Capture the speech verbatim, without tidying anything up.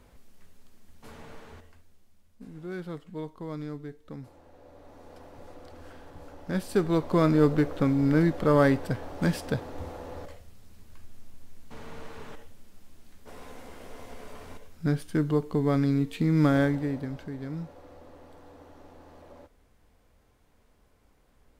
Kto je zblokovaný objektom? Neste blokovaný objektom, nevyprávajte. Neste. Neste blokovaný ničím a ja kde idem, čo idem?